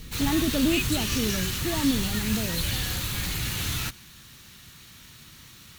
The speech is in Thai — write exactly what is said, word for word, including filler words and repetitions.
งั้นกูจะรีบเคลียร์คิวเลยเพื่อมึงและน้องเบล